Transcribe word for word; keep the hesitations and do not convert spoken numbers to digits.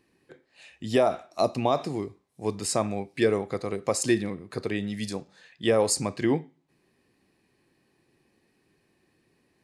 Я отматываю вот до самого первого, который, последнего, который я не видел. Я его смотрю.